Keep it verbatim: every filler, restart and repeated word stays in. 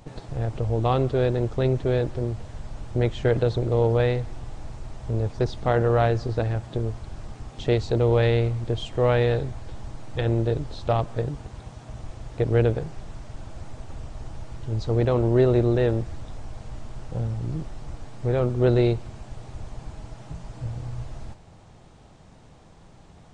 I have to hold on to it and cling to it and make sure it doesn't go away. And if this part arises, I have to chase it away, destroy it, end it, stop it, get rid of it. And so we don't really live, um, we don't really